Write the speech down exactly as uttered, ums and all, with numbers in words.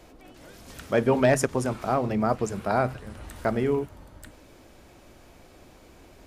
Vai ver o Messi aposentar, o Neymar aposentar, tá ligado? Ficar meio...